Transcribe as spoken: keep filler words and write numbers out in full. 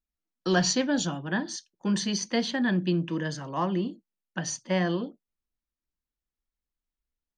Les seves obres consisteixen en pintures a l'oli, pastel.